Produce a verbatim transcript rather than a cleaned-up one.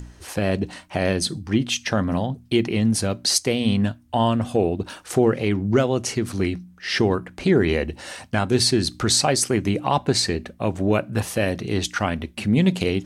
Fed has reached terminal, it ends up staying on hold for a relatively short period. Now, this is precisely the opposite of what the Fed is trying to communicate